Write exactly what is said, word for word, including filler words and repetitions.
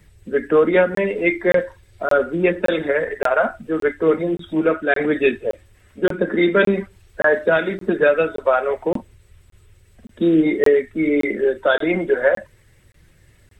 Victoria में एक V S L है इदारा जो विक्टोरियन स्कूल ऑफ लैंग्वेजेस है, जो तकरीबन चालीस से ज्यादा जुबानों को की की तालीम जो है